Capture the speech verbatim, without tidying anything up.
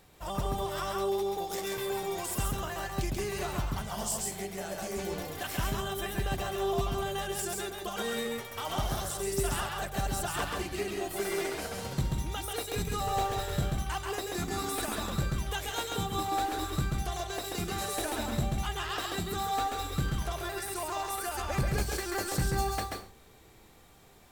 انا اصلي كده قديم دخلنا في المجال وقلنا نرسم الطريق على خصي ساعتك ارسع تيجي المفيد مسك الدور قبل النبوسه دخلنا نور طلبتني بوسه انا عقل الدور طب السهوسه